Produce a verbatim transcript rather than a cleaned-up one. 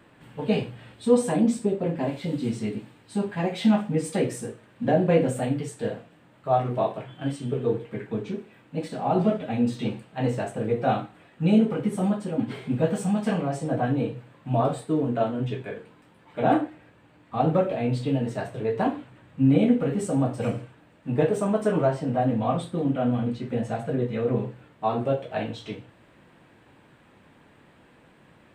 Okay, so science paper correction చేసేది, so correction of mistakes done by the scientist curl పాపర్ అని సింపుల్గా గుర్తుపెట్టుకోవచ్చు. Next Albert Einstein అనే శాస్త్రవేత్త నేను ప్రతి సంవత్సరం గత సంవత్సరం రాసిన దాన్ని మారుస్తూ ఉంటాను అని చెప్పాడు. ఇక్కడ ఆల్బర్ట్ ఐన్స్టీన్ అనే శాస్త్రవేత్త నేను ప్రతి సంవత్సరం గత సంవత్సరం రాసిన దాన్ని మారుస్తూ ఉంటాను అని చెప్పిన శాస్త్రవేత్త ఎవరు? Albert Einstein.